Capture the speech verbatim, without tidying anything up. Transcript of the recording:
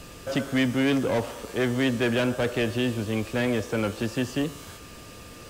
rebuild of every Debian packages using Clang instead of G C C.